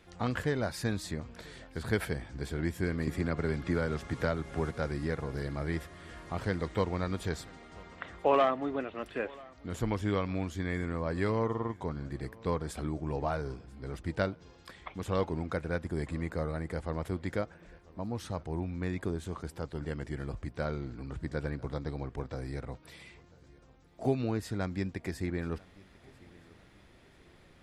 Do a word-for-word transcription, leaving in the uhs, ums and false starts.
Ángel Asensio es jefe de Servicio de Medicina Preventiva del Hospital Puerta de Hierro de Madrid. Ángel, doctor, buenas noches. Hola, muy buenas noches. Nos hemos ido al Mount Sinai de Nueva York con el director de Salud Global del hospital. Hemos hablado con un catedrático de Química Orgánica Farmacéutica. Vamos a por un médico de esos que está todo el día metido en el hospital, en un hospital tan importante como el Puerta de Hierro. ¿Cómo es el ambiente que se vive en los